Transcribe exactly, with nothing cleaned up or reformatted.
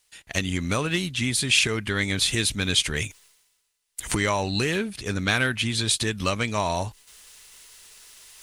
and humility Jesus showed during his, his ministry. If we all lived in the manner Jesus did, loving all,